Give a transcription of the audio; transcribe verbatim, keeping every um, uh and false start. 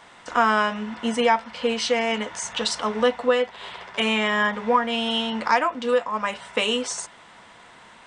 Um, easy application. It's just a liquid, and warning, I don't do it on my face.